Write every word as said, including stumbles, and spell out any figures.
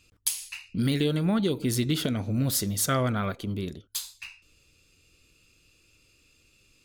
Milioni moja ukizidisha na humusi ni sawa na laki mbili.